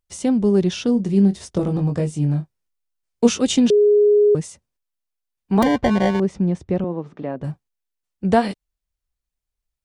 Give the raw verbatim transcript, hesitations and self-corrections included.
Всем было решил двинуть в сторону магазина. Уж очень ж***лась. Мама понравилась мне с первого взгляда. Да,